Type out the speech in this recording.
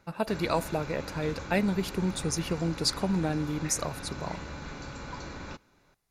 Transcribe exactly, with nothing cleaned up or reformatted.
hatte die Auflage erteilt, Einrichtungen zur Sicherung des kommunalen Lebens aufzubauen.